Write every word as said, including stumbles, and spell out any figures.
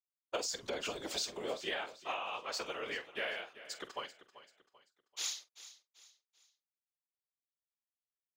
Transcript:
That's actually good for single wheels. Yeah, um, I said that earlier. Yeah, yeah, yeah. It's a good point. Good point. Good point. Good point.